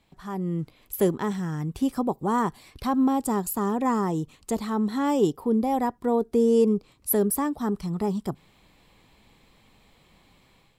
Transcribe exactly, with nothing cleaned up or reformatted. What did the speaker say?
พันธุ์เสริมอาหารที่เขาบอกว่าทำมาจากสาหร่ายจะทำให้คุณได้รับโปรตีนเสริมสร้างความแข็งแรงให้กับ